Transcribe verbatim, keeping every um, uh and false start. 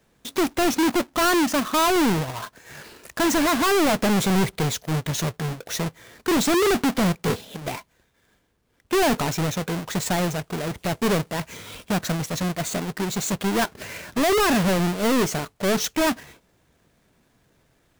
Tehtäisiin niin kuin kansa haluaa. Kansahan haluaa tämmöisen yhteiskuntasopimuksen. Kyllä semmoinen pitää tehdä. Työaikaisia sopimuksessa ei saa kyllä yhtään pidentää jaksamista, se on tässä nykyisessäkin. Ja lomarahoihin ei saa koskea.